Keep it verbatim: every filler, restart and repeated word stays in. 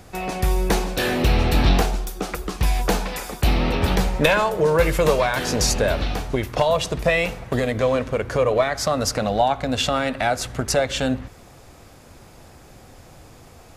Now we're ready for the waxing step. We've polished the paint. We're going to go in and put a coat of wax on that's going to lock in the shine, add some protection.